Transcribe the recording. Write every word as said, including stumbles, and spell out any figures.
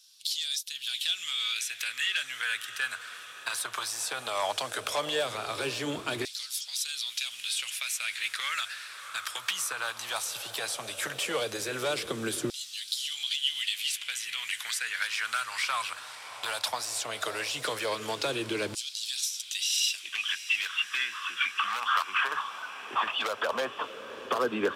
Qui est resté bien calme cette année. La Nouvelle-Aquitaine se positionne en tant que première région agricole française en termes de surface agricole, propice à la diversification des cultures et des élevages, comme le souligne Guillaume Rioux. Il est vice-président du conseil régional en charge de la transition écologique, environnementale et de la biodiversité. Et donc cette diversité, c'est effectivement sa richesse, et c'est ce qui va permettre, par la diversité,